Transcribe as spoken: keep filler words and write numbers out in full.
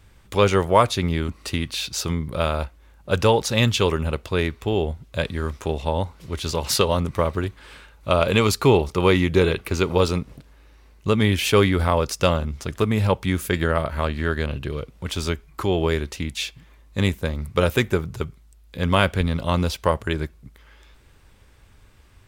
pleasure of watching you teach some uh, adults and children how to play pool at your pool hall, which is also on the property. Uh, and it was cool the way you did it, because it wasn't, let me show you how it's done. It's like, let me help you figure out how you're going to do it, which is a cool way to teach anything. But I think the, the in my opinion, on this property, the